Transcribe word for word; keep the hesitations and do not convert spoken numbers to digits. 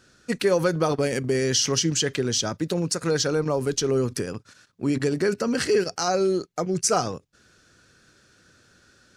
כעובד ב-שלושים שקל לשעה, פתאום הוא צריך לשלם לעובד שלו יותר, הוא יגלגל את המחיר על המוצר.